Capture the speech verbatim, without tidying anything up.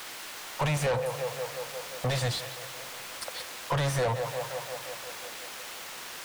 Por exemplo, diz isto. Por exemplo,